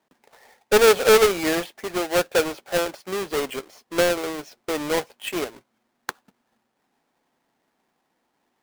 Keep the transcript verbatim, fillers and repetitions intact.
In his early years, Peter worked at his parents' newsagents, Merrill's in North Cheam.